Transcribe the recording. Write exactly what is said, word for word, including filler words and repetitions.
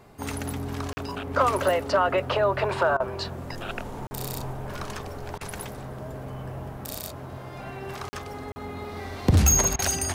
Conclave target kill confirmed.